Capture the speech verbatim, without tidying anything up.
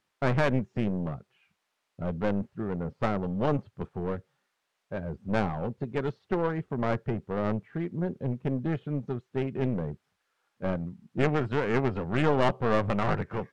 I hadn't seen much. I'd been through an asylum once before, as now, to get a story for my paper on treatment and conditions of state inmates. And it was, it was a real upper of an article.